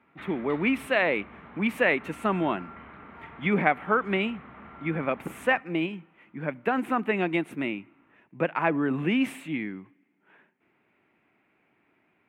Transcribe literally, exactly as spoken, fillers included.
tool where we say, we say to someone, you have hurt me, you have upset me, you have done something against me, but I release you